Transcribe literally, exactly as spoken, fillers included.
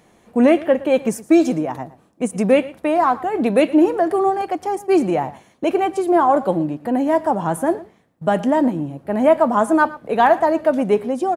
कुलेट करके एक स्पीच दिया है इस डिबेट पे आकर, डिबेट नहीं बल्कि उन्होंने एक अच्छा स्पीच दिया है। लेकिन एक चीज़ मैं और कहूँगी, कन्हैया का भाषण बदला नहीं है। कन्हैया का भाषण आप ग्यारह तारीख का भी देख लीजिए और